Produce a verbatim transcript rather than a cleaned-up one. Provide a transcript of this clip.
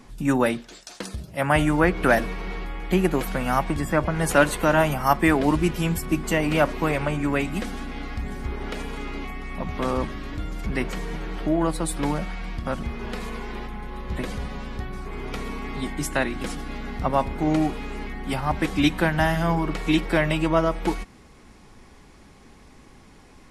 You I, M I you I twelve. ठीक है दोस्तों, यहाँ पे जैसे अपन ने सर्च करा, यहाँ पे और भी थीम्स दिख जाएगी आपको एम आई यू आई की। अब देख थोड़ा सा स्लो है पर देखिए ये इस तरीके से। अब आपको यहाँ पे क्लिक करना है और क्लिक करने के बाद आपको